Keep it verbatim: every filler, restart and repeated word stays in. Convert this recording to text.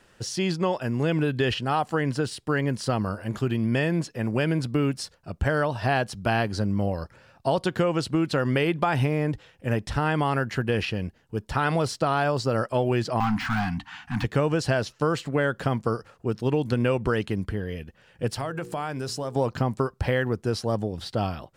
Seasonal and limited edition offerings this spring and summer, including men's and women's boots, apparel, hats, bags, and more. Altacovis boots are made by hand in a time-honored tradition with timeless styles that are always on trend. And Tecovas has first wear comfort with little to no break-in period. It's hard to find this level of comfort paired with this level of style.